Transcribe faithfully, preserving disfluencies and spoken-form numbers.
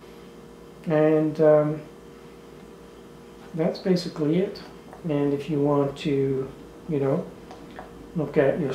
And um, that's basically it. And if you want to, you know, look at your